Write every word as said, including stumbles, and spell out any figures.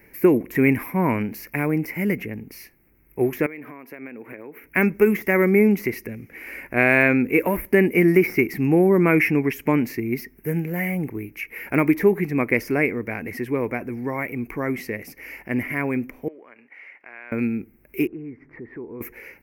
thought to enhance our intelligence, also enhance our mental health, and boost our immune system. Um, it often elicits more emotional responses than language. And I'll be talking to my guests later about this as well, about the writing process and how important um, it is to sort of